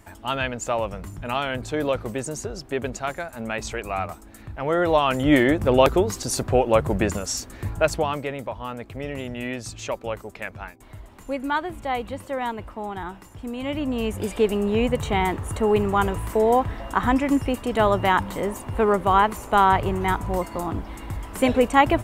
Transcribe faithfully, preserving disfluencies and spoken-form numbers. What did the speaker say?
I'm Eamon Sullivan and I own two local businesses, Bibb and Tucker and May Street Larder. And we rely on you, the locals, to support local business. That's why I'm getting behind the Community News Shop Local campaign. With Mother's Day just around the corner, Community News is giving you the chance to win one of four one hundred and fifty dollar vouchers for Revive Spa in Mount Hawthorn. Simply take a